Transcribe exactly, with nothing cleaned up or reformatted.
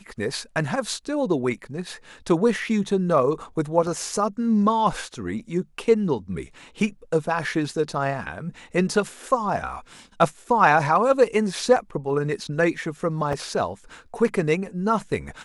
weakness, and have still the weakness, to wish you to know with what a sudden mastery you kindled me, heap of ashes that I am, into fire, a fire, however inseparable in its nature from myself, quickening nothing,